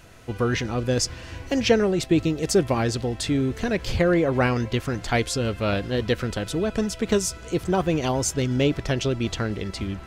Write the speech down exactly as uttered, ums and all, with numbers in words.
version of this, and generally speaking it's advisable to kind of carry around different types of uh, different types of weapons, because if nothing else they may potentially be turned into